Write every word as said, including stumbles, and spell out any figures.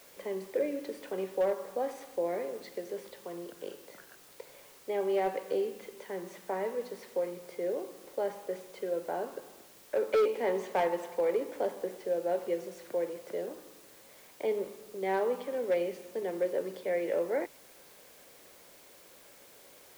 times three, which is twenty-four, plus four, which gives us twenty-eight. Now we have eight times five, which is forty-two, plus this two above. Oh, eight times five is forty, plus this two above gives us forty-two. And now we can erase the numbers that we carried over.